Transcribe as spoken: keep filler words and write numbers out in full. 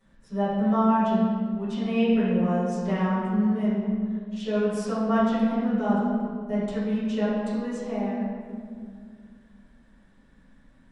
so that the margin, which an apron was down from the middle, showed so much of him above it that to reach up to his hair